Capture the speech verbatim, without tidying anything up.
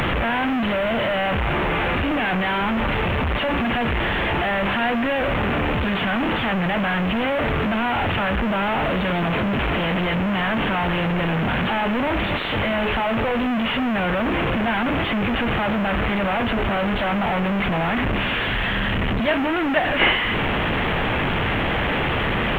Ben de e, bilmiyorum ya, çok mesela e, saygı duysan kendine bence daha farklı, daha özel olmasını isteyebilirim veya sağlayabilirim ben. E, bunun hiç e, sağlıklı olduğunu düşünmüyorum ben, çünkü çok fazla bakteri var, çok fazla canlı organizma var. Ya bunu da